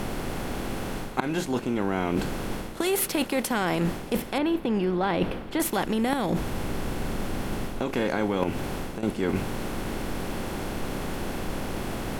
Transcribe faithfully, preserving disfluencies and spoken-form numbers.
I'm just looking around. Please take your time. If anything you like, just let me know. Okay, I will. Thank you.